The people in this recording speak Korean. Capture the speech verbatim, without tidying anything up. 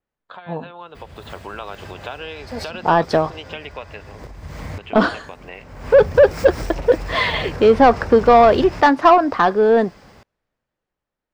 칼 어. 사용하는 법도 잘 몰라가지고 자르 자르다가 손이 잘릴 것 같아서 좀 안 될 것 같네. 그래서 그거 일단 사온 닭은